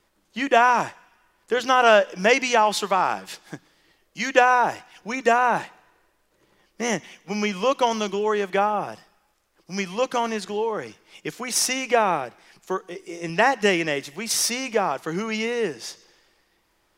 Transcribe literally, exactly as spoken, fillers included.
You die. There's not a, maybe I'll survive. You die. We die. Man, when we look on the glory of God, when we look on his glory, if we see God, for in that day and age, if we see God for who he is,